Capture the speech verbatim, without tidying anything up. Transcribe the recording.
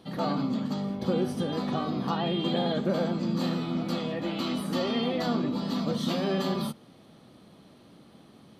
Komm, Tröste, komm, heile, benimm mir die Seelen, oh schön.